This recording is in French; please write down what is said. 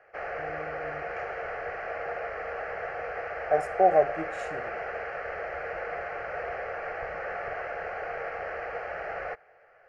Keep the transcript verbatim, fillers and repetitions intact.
Un sport en pitch.